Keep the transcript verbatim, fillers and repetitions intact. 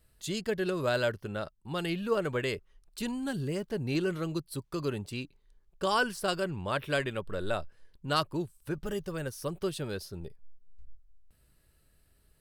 చీకటిలో వేలాడుతున్న మన ఇల్లు అనబడే చిన్న లేత నీలంరంగు చుక్క గురించి కార్ల్ సాగన్ మాట్లాడినప్పుడల్లా నాకు విపరీతమైన సంతోషం వేస్తుంది.